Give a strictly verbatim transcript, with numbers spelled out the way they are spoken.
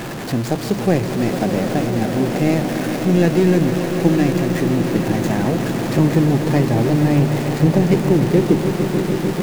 Chăm sóc sức khỏe mẹ và bé tại nhà vui care. Mình là Dylan, hôm nay trong chuyên mục về thai giáo. Trong chuyên mục thai giáo lần này, chúng ta hãy cùng tiếp tục